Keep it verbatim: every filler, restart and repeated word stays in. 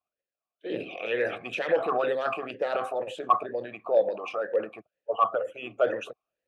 Sì, ehm, diciamo che vogliono anche evitare forse i matrimoni di comodo, cioè quelli che si sposano per finta, giusto